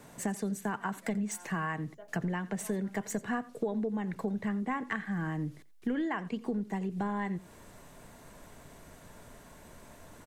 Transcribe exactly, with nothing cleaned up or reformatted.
ประชาชนชาวอัฟกานิสถานกำลังประเสริญกับสภาพความบ่มั่นคงทางด้านอาหารลุ้นหลังที่กลุ่มตาลิบาน